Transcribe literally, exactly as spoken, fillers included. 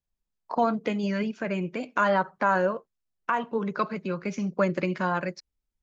contenido diferente adaptado al público objetivo que se encuentre en cada red.